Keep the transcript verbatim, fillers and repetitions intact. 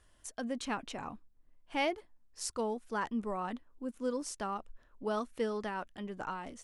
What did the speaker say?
of the chow chow. Head, skull flat and broad, with little stop, well filled out under the eyes.